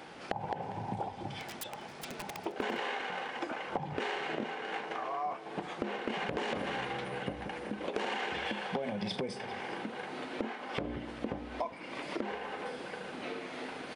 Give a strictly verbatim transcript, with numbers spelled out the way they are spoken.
Bueno, dispuesto.